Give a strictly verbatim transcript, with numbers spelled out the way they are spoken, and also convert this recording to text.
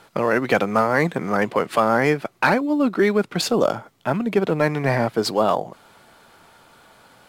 All right, we got a nine and a nine point five. I will agree with Priscilla. I'm going to give it a nine point five as well.